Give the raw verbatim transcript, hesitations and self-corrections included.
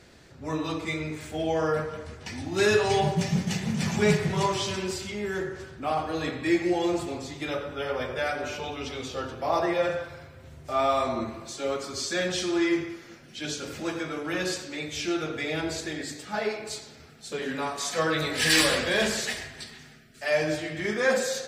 We're looking for little quick motions here, not really big ones. Once you get up there like that, the shoulder's going to start to bother you. Um, so it's essentially just a flick of the wrist. Make sure the band stays tight so you're not starting it here like this. As you do this,